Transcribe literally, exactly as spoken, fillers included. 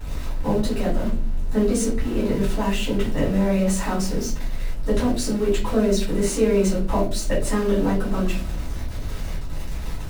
altogether, and disappeared in a flash into their various houses, the tops of which closed with a series of pops that sounded like a bunch of